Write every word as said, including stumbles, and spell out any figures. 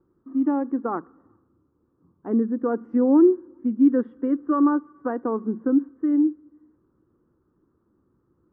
Wieder gesagt, eine Situation wie die des Spätsommers zweitausendfünfzehn